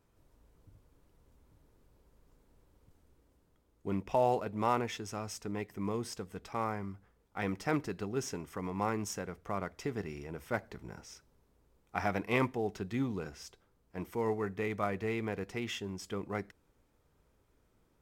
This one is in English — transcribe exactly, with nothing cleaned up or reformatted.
When Paul admonishes us to make the most of the time, I am tempted to listen from a mindset of productivity and effectiveness. I have an ample to-do list, and forward day-by-day meditations don't write